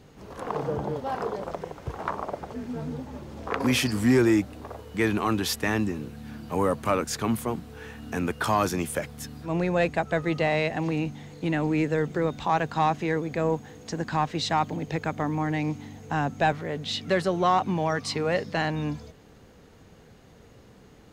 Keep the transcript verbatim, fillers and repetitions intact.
We should really get an understanding of where our products come from and the cause and effect. When we wake up every day and we, you know, we either brew a pot of coffee or we go to the coffee shop and we pick up our morning uh, beverage, there's a lot more to it than